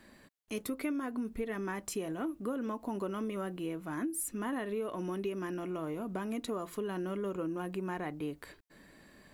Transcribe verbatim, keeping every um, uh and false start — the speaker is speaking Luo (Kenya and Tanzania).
E tuke mag mpira mar tielo, gol mokwongo nomiwa gi Evans, mar ariyo Omondi ema noloyo bang'e to Wafula noloronwa gi mar adek.